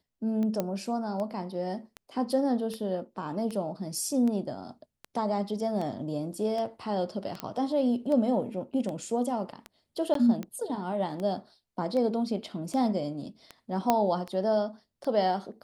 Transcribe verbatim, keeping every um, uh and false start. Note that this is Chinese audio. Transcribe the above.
嗯，怎么说呢？我感觉他真的就是把那种很细腻的大家之间的连接拍得特别好，但是又没有一种一种说教感，就是很自然而然的把这个东西呈现给你。然后我还觉得特别